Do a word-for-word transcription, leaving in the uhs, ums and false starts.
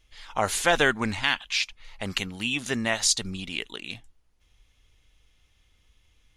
are feathered when hatched and can leave the nest immediately.